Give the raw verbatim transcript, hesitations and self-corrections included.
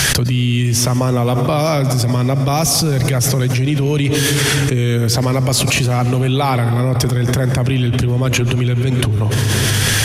di Saman al-Abbas, Saman Abbas, ergastolo ai genitori. eh, Saman Abbas uccisa a Novellara nella notte tra il trenta aprile e il primo maggio del duemilaventuno.